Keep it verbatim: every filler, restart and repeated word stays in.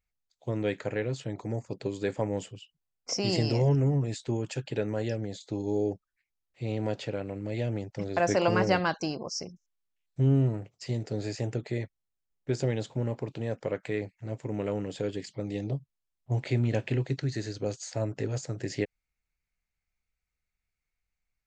cuando hay carreras suben como fotos de famosos diciendo, Sí, oh no, estuvo Shakira en Miami, estuvo eh, Macherano en Miami, es entonces para fue hacerlo más como, llamativo, sí. mm, sí, entonces siento que pues también es como una oportunidad para que la Fórmula Uno se vaya expandiendo, aunque mira que lo que tú dices es bastante, bastante cierto.